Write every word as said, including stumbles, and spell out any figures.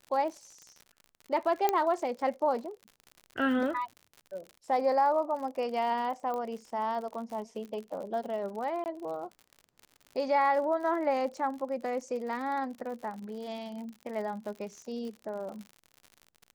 Pues, después que el agua se echa el pollo, Ajá. o sea, yo lo hago como que ya saborizado con salsita y todo, lo revuelvo. Y ya algunos le echan un poquito de cilantro también, que le da un toquecito.